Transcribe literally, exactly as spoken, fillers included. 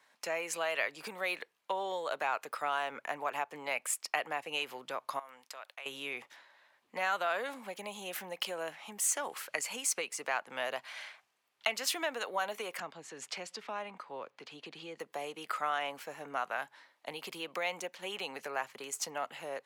Days later. You can read all about the crime and what happened next at mapping evil dot com dot a u. Now, though, we're going to hear from the killer himself as he speaks about the murder. And just remember that one of the accomplices testified in court that he could hear the baby crying for her mother, and he could hear Brenda pleading with the Laffertys to not hurt